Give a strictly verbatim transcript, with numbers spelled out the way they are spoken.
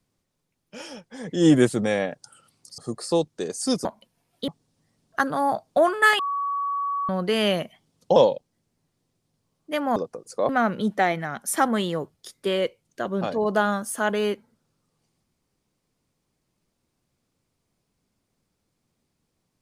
いいですね。服装ってスーツ。いあの、オンラインので、ああ。でどうだも、ったんですか？今みたいな寒いを着て、多分はい。登壇され